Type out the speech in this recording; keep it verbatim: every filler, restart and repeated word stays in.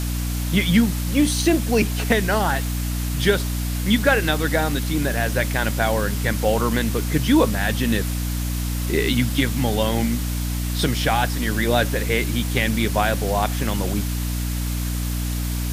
You you you simply cannot just. You've got another guy on the team that has that kind of power in Kemp Alderman, but could you imagine if you give Malone some shots and you realize that hey, he can be a viable option on the week?